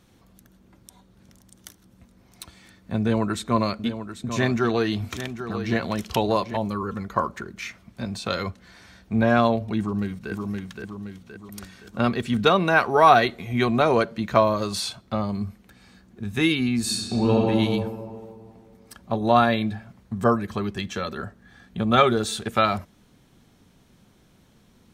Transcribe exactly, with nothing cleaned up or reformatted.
And then we're just going to gingerly, gingerly, gently pull up on the ribbon cartridge. And so now we've removed it, removed it, removed it, removed it. Um, if you've done that right, you'll know it because um, these will be aligned vertically with each other. You'll notice if I